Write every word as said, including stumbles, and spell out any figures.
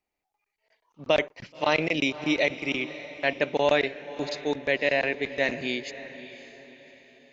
But finally he agreed that the boy who spoke better Arabic than he should.